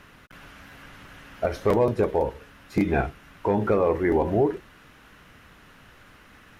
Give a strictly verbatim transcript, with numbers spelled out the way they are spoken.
Es troba al Japó, Xina: conca del riu Amur.